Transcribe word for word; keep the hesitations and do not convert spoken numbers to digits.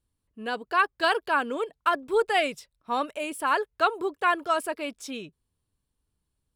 नबका कर कानून अद्भुत अछि! हम एहि साल कम भुगतान कऽ सकैत छी!